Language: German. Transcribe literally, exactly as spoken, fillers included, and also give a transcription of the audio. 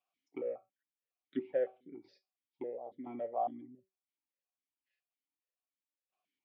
Geschäft ist, so aus meiner Wahrnehmung.